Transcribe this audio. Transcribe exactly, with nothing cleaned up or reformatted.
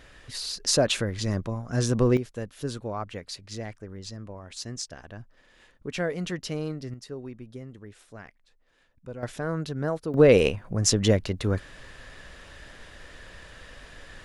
such, for example, as the belief that physical objects exactly resemble our sense data, which are entertained until we begin to reflect, but are found to melt away when subjected to a